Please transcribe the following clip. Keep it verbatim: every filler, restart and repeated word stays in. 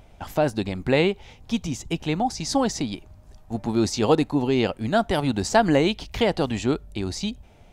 Phase de gameplay, Kittis et Clément s'y sont essayés. Vous pouvez aussi redécouvrir une interview de Sam Lake, créateur du jeu, et aussi